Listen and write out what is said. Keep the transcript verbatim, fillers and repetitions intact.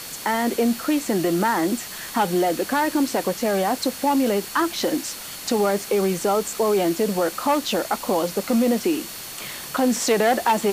and increasing demand have led the CARICOM Secretariat to formulate actions towards a results-oriented work culture across the community. Considered as a